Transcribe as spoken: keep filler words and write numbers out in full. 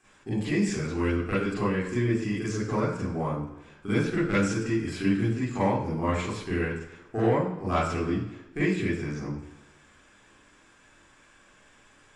In cases where the predatory activity is a collective one, this propensity is frequently called the martial spirit, or, latterly, patriotism.